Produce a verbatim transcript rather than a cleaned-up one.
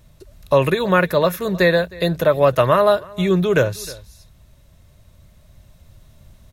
El riu marca la frontera entre Guatemala i Hondures.